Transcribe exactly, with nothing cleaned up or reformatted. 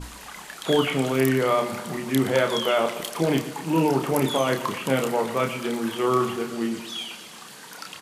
Fortunately, um, we do have about twenty, a little over twenty-five percent of our budget in reserves that we